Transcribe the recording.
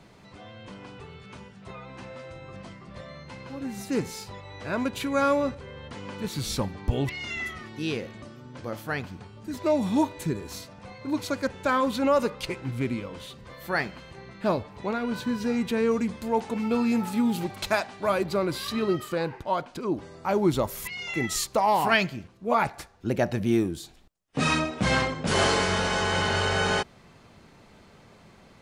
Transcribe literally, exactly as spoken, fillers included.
What is this? Amateur hour? This is some bullshit. Yeah, but Frankie, there's no hook to this. It looks like a thousand other kitten videos. Frank. Hell, when I was his age, I already broke a million views with Cat Rides on a Ceiling Fan Part two. I was a fucking star. Frankie. What? Look at the views.